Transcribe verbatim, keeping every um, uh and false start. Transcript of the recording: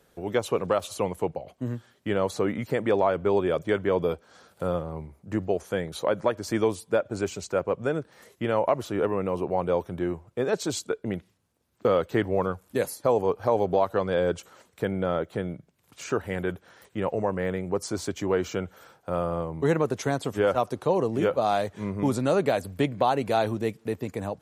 Well, guess what? Nebraska's throwing the football. Mm-hmm. You know, so you can't be a liability out there. You got to be able to um, do both things. So I'd like to see those that position step up. Then, you know, obviously everyone knows what Wan'Dale can do, and that's just, I mean, uh, Cade Warner, yes, hell of a hell of a blocker on the edge, can uh, can sure-handed. You know, Omar Manning, what's his situation? Um, We're hearing about the transfer from yeah. South Dakota, Levi, yeah. mm-hmm. who is another guy, a big body guy who they, they think can help